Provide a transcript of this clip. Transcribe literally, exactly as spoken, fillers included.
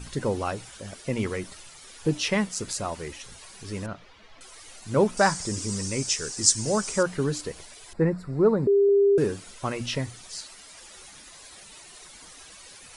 practical life, at any rate, the chance of salvation is enough. No fact in human nature is more characteristic than its willingness to live on a chance.